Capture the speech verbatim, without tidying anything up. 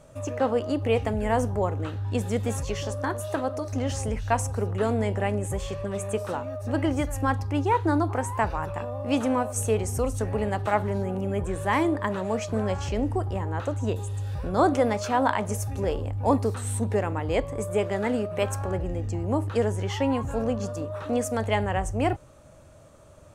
и при этом неразборный. Из две тысячи шестнадцатого тут лишь слегка скругленные грани защитного стекла. Выглядит смарт приятно, но простовато. Видимо, все ресурсы были направлены не на дизайн, а на мощную начинку, и она тут есть. Но для начала о дисплее. Он тут Super AMOLED с диагональю пять с половиной дюймов и разрешением Full эйч ди. Несмотря на размер,